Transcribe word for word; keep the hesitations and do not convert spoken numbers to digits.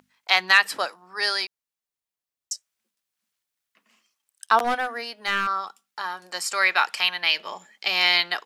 And that's what really... I want to read now um, the story about Cain and Abel. And